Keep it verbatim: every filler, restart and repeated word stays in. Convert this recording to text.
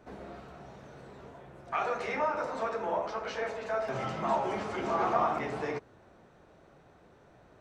Also ein Thema, das uns heute Morgen schon beschäftigt hat, die Augenfüllware angeht.